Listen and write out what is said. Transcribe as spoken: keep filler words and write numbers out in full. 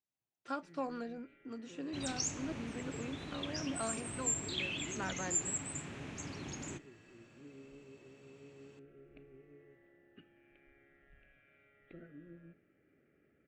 Tat tonlarını düşününce aslında birbirine uyum sağlayan bir ahenkli oluşturmuşlar bence.